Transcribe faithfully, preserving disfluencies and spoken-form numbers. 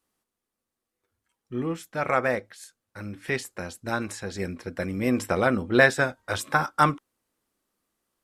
L'ús de rabecs en festes, danses i entreteniments de la noblesa està àmpliament difunit.